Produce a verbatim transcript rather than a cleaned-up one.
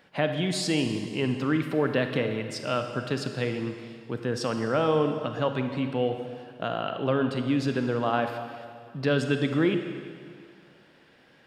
Have you seen in three, four decades of participating with this on your own, of helping people uh, learn to use it in their life, does the degree